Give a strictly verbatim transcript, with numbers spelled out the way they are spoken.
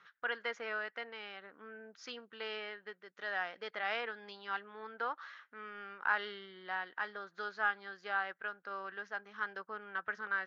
por el deseo de tener un simple, de, de traer, de traer un niño al mundo, mm, al- al- a los dos años ya de pronto lo están dejando con una persona